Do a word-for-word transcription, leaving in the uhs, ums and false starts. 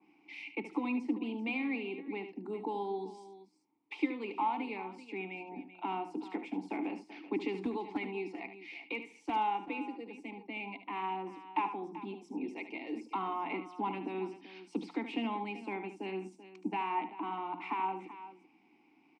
It's going to be married with Google's purely audio streaming uh, subscription service, which is Google Play Music. It's uh, basically the same thing as Apple's Beats Music is. Uh, it's one of those subscription-only services that uh, has